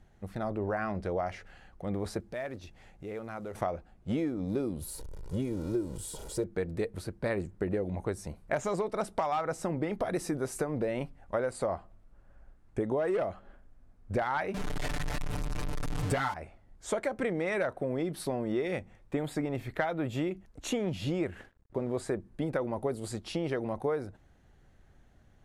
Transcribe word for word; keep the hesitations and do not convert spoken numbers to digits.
No final do round, eu acho, quando você perde, e aí o narrador fala, you lose, you lose, você, perde, você perde, perdeu alguma coisa assim. Essas outras palavras são bem parecidas também, olha só. Pegou aí, ó, die, die. Só que a primeira, com Y e E, tem um significado de tingir. Quando você pinta alguma coisa, você tinge alguma coisa,